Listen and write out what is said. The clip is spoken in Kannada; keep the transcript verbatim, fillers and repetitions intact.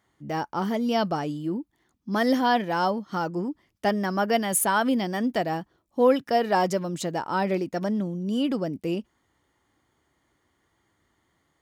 ದ ಅಹಲ್ಯಾಬಾಯಿಯು ಮಲ್ಹಾರ್ ರಾವ್ ಹಾಗೂ ತನ್ನ ಮಗನ ಸಾವಿನ ನಂತರ ಹೋಳ್ಕರ್ ರಾಜವಂಶದ ಆಡಳಿತವನ್ನು ನೀಡುವಂತೆ